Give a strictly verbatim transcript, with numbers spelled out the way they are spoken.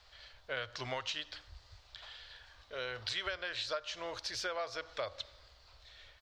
tlumočit. Dříve než začnu, chci se vás zeptat.